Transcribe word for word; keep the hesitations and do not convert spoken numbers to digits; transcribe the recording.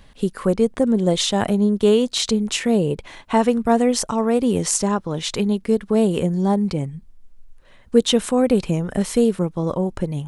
He quitted the militia and engaged in trade, having brothers already established in a good way in London, which afforded him a favorable opening.